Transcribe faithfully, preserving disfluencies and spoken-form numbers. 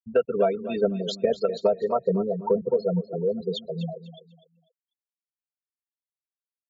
de trobar indis amb mosquers els va témer tenir encontres amb colons espanyols.